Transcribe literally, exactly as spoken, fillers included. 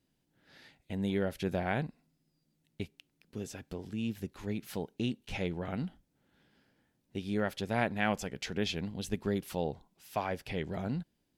And the year after that, it was, I believe, the Grateful eight K run. The year after that, now it's like a tradition, was the Grateful five K run.